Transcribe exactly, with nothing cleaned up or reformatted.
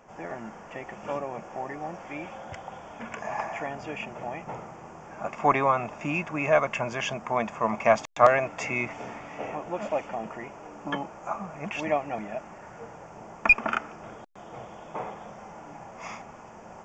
there and take a photo at forty-one feet, transition point. At forty-one feet we have a transition point from cast iron to... Well, it looks like concrete. Oh, interesting. We don't know yet.